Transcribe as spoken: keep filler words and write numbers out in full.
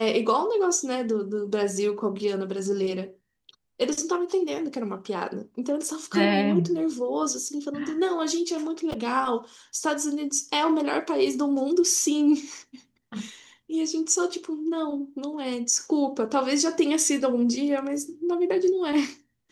É igual o negócio, né, do, do Brasil com a Guiana brasileira. Eles não estavam entendendo que era uma piada. Então eles estavam ficando É, muito nervosos, assim, falando, não, a gente é muito legal. Estados Unidos é o melhor país do mundo, sim. E a gente só, tipo, não, não é, desculpa. Talvez já tenha sido algum dia, mas na verdade não é.